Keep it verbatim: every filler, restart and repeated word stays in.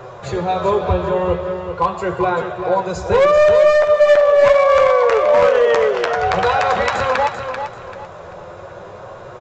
You have opened your country flag on the stage.